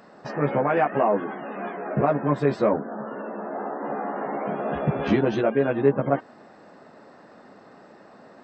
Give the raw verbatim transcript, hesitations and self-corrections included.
Se transformar em aplauso. Flávio Conceição. Gira, gira bem na direita para